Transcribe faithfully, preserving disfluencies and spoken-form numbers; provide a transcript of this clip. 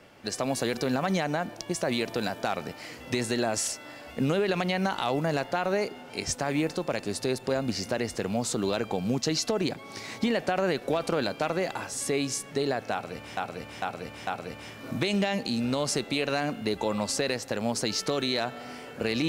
Estamos abiertos en la mañana, está abierto en la tarde. Desde las nueve de la mañana a una de la tarde está abierto para que ustedes puedan visitar este hermoso lugar con mucha historia. Y en la tarde de cuatro de la tarde a seis de la tarde. Tarde, tarde, tarde. Vengan y no se pierdan de conocer esta hermosa historia religiosa.